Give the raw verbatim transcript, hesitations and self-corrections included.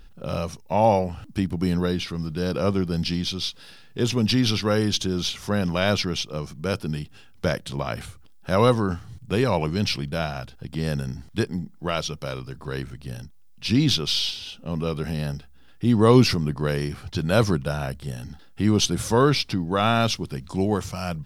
of all people being raised from the dead other than Jesus is when Jesus raised his friend Lazarus of Bethany back to life. However, they all eventually died again and didn't rise up out of their grave again. Jesus, on the other hand, he rose from the grave to never die again. He was the first to rise with a glorified